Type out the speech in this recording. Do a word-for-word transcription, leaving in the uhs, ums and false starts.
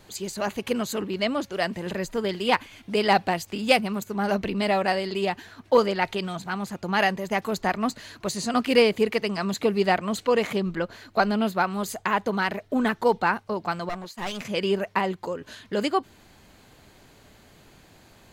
Si eso hace que nos olvidemos durante el resto del día de la pastilla que hemos tomado a primera hora del día o de la que nos vamos a tomar antes de acostarnos, pues eso no quiere decir que tengamos que olvidarnos, por ejemplo, cuando nos vamos a tomar una copa o cuando vamos a ingerir alcohol. Lo digo